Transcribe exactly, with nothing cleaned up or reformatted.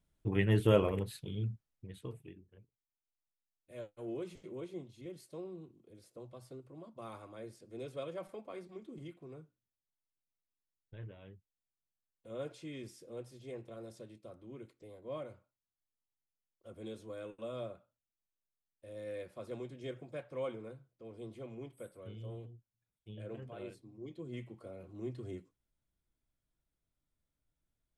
O venezuelano, assim, bem sofrido, né? É, hoje, hoje em dia eles estão eles estão passando por uma barra, mas a Venezuela já foi um país muito rico, né? Verdade. Antes, antes de entrar nessa ditadura que tem agora, a Venezuela é, fazia muito dinheiro com petróleo, né? Então vendia muito petróleo. Então Sim, sim, era um país verdade. muito rico, cara, muito rico.